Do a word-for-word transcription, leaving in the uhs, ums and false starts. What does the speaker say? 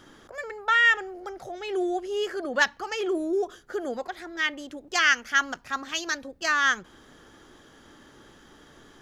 ก็มันเป็นบ้ามันมันคงไม่รู้พี่คือหนูแบบก็ไม่รู้คือหนูมันก็ทำงานดีทุกอย่างทำแบบทำให้มันทุกอย่าง